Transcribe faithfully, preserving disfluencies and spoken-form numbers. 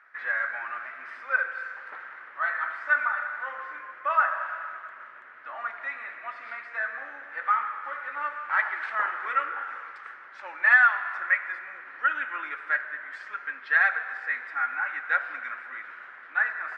Jab on him and he slips. Right? I'm semi-frozen, but the only thing is once he makes that move, if I'm quick enough, I can turn with him. So now, to make this move really, really effective, you slip and jab at the same time. Now you're definitely going to freeze him. Now he's going to